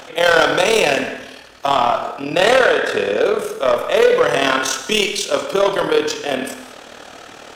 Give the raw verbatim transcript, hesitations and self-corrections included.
Aramaean uh, narrative of Abraham speaks of pilgrimage and